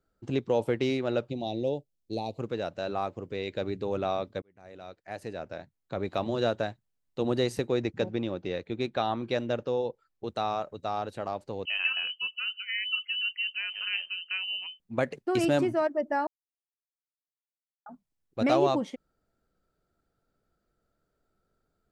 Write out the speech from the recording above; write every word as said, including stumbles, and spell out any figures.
Monthly profit ही मतलब कि मान लो लाख रुपए जाता है, लाख रुपए, कभी दो लाख, कभी ढाई लाख, ऐसे जाता है, कभी कम हो जाता है। तो मुझे इससे कोई दिक्कत भी नहीं होती है, क्योंकि काम के अंदर तो उतार उतार चढ़ाव तो होता है, बट तो एक इसमें। चीज और बताओ, मैं बताओ ये आप। पूछ